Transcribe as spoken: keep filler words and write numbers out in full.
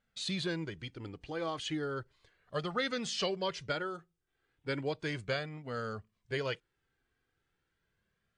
season. They beat them in the playoffs here. Are the Ravens so much better than what they've been, where they like